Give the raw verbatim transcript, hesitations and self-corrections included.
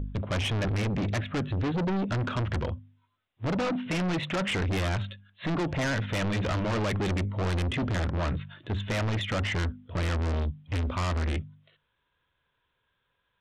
a question that made the experts visibly uncomfortable. "What about family structure?" he asked. "Single-parent families are more likely to be poor than two-parent ones. Does family structure play a role in poverty?"